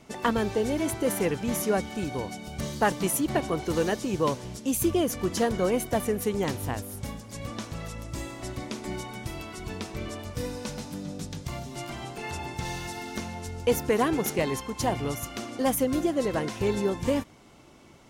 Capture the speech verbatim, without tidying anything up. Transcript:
a mantener este servicio activo. Participa con tu donativo y sigue escuchando estas enseñanzas. Esperamos que al escucharlos, la semilla del Evangelio dé